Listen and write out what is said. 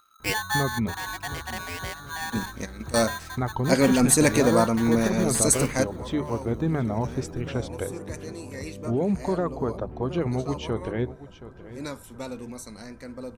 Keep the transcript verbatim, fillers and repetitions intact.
На дно. يعني فأغلب الأمثلة كده بعد ما sistem opciju odvede me na Office tri šest pet. U ovom koraku je također moguće odrediti